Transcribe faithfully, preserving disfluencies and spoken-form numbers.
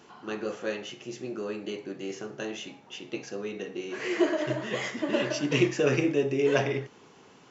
my girlfriend she keeps me going day to day sometimes she she takes away the day she takes away the daylight